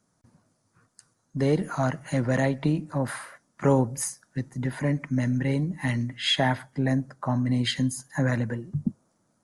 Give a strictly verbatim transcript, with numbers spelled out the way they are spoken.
There are a variety of probes with different membrane and shaft length combinations available.